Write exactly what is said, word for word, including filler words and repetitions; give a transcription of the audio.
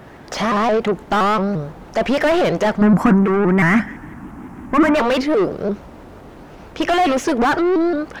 ใช่ถูกต้องแต่พี่ก็เห็นจากมุมคนดูนะว่ามันยังไม่ถึงพี่ก็เลยรู้สึกว่าอืม